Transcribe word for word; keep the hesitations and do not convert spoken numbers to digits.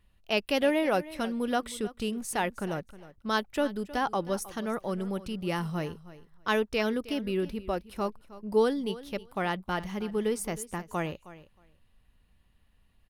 একেদৰে ৰক্ষণমূলক শ্বুটিং চাৰ্কলত মাত্ৰ দুটা অৱস্থানৰ অনুমতি দিয়া হয় আৰু তেওঁলোকে বিৰোধী পক্ষক গ'ল নিক্ষেপ কৰাত বাধা দিবলৈ চেষ্টা কৰে।